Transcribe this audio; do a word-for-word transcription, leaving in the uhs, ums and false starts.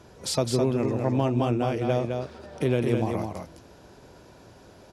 صدرنا الرمان مالنا إلى إلى الإمارات.